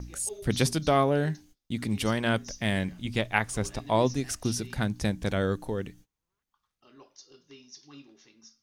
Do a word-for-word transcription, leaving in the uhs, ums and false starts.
For just a dollar, you can join up and you get access to all the exclusive content that I record. A lot of these Weevil things